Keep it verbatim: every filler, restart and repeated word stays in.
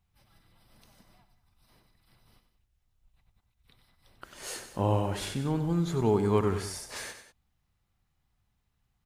어, 신혼 혼수로 이거를